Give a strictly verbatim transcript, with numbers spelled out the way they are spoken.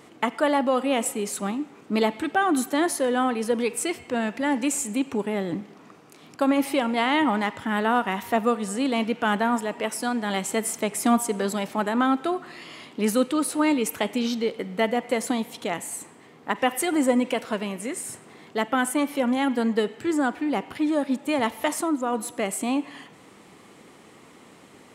à collaborer à ses soins, mais la plupart du temps selon les objectifs d'un plan décidé pour elle. Comme infirmière, on apprend alors à favoriser l'indépendance de la personne dans la satisfaction de ses besoins fondamentaux, les auto-soins, les stratégies d'adaptation efficaces. À partir des années quatre-vingt-dix, la pensée infirmière donne de plus en plus la priorité à la façon de voir du patient